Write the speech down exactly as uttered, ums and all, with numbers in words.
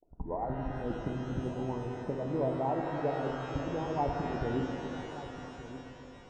Riding my team number one, because I know a lot of you guys, if you're not watching today,